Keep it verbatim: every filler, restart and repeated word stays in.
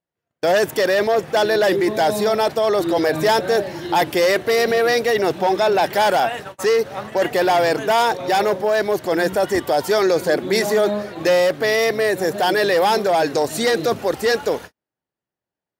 Entonces queremos darle la invitación a todos los comerciantes a que E P M venga y nos pongan la cara, ¿sí? Porque la verdad ya no podemos con esta situación, los servicios de E P M se están elevando al doscientos por ciento.